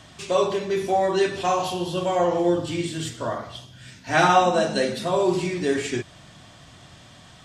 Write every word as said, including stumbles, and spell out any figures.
spoken before the apostles of our Lord Jesus Christ, how that they told you there should